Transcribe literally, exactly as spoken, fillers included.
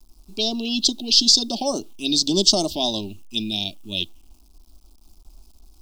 Bam really took what she said to heart and is going to try to follow in that, like,